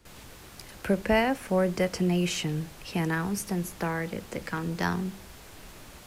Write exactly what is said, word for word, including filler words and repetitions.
"Prepare for detonation," he announced and started the countdown.